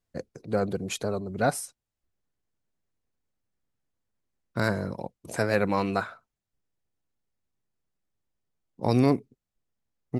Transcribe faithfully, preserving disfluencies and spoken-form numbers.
Döndürmüşler onu biraz. Ha, o- severim onu da. Onun